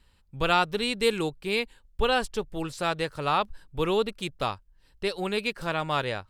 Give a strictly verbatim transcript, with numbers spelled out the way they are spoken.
बरादरी दे लोकें भ्रश्ट पुलसा दे खलाफ बरोध कीता ते उ'नें गी खरा मारेआ।